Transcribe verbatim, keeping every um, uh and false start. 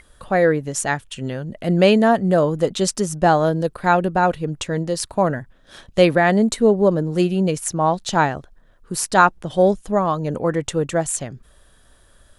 inquiry this afternoon, and may not know that just as Bella and the crowd about him turned this corner, they ran into a woman leading a small child, who stopped the whole throng in order to address him.